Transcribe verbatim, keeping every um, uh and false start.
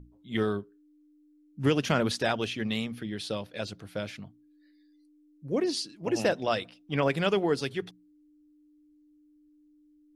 you're really trying to establish your name for yourself as a professional. What is what is that like? You know, like in other words, like you're